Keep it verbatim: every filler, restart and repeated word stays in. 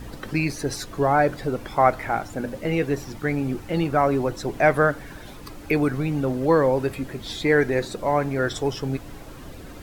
Please subscribe to the podcast. And if any of this is bringing you any value whatsoever, it would mean the world if you could share this on your social media.